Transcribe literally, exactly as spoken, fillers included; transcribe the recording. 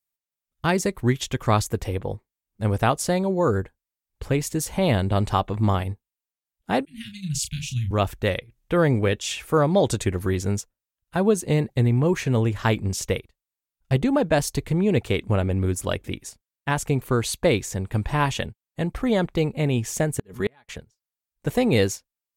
Isaac reached across the table, and without saying a word, placed his hand on top of mine. I had been having an especially rough day, during which, for a multitude of reasons, I was in an emotionally heightened state. I do my best to communicate when I'm in moods like these, asking for space and compassion, and preempting any sensitive reactions. The thing is,